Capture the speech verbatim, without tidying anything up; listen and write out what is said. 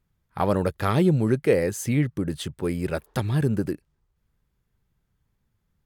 அவனோட காயம் முழுக்க சீழ் பிடிச்சுப் போயி ரத்தமா இருந்தது.